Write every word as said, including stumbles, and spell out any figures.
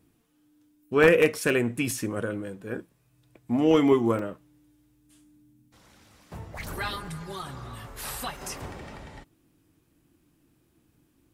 Fue excelentísima realmente, ¿eh? Muy, muy buena. Round one, fight.